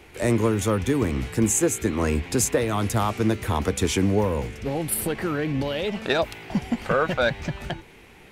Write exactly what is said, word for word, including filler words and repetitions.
anglers are doing consistently to stay on top in the competition world. The old flicker rig blade? Yep, perfect.